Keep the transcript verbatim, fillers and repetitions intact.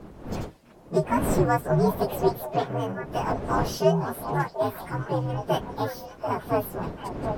Because she was only six weeks pregnant, the abortion was not as complicated as her first one.